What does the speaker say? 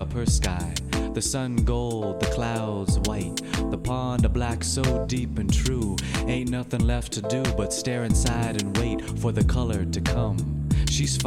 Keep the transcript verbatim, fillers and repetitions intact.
Upper sky, the sun gold, the clouds white, the pond a black so deep and true. Ain't nothing left to do but stare inside and wait for the color to come. She's